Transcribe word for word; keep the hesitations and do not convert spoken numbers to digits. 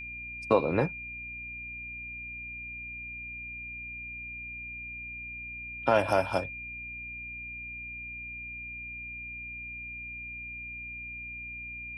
そうだね。はいはいはい。